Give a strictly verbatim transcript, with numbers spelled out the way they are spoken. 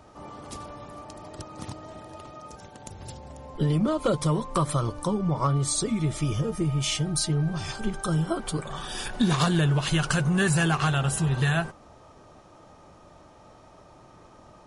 لماذا توقف القوم عن السير في هذه الشمس المحرقة يا ترى؟ لعل الوحي قد نزل على رسول الله.